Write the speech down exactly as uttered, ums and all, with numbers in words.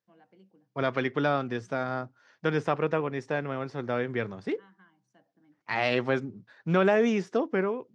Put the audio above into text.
O la película. O la película donde está, donde está protagonista de nuevo el Soldado de Invierno, ¿sí? Ajá, exactamente. Ay, pues no la he visto, pero